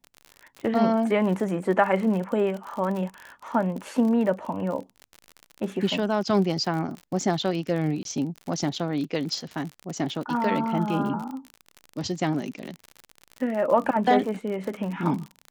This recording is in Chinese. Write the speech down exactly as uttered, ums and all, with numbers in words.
就是你只嗯。有你自己知道，还是你会和你很亲密的朋友一起分享？你说到重点上了，我享受一个人旅行，我享受一个人吃饭，我享受一个人看电影，啊。我是这样的一个人。对，我感觉但其实也是挺好。嗯。